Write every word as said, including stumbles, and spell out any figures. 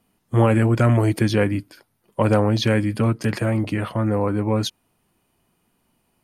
اومده بودم محیط جدید، آدمای جدید و دلتنگی خانواده باز